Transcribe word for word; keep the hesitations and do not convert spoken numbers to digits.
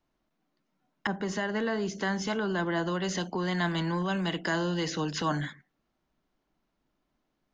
A pesar de la distancia, los labradores acuden a menudo al mercado de Solsona.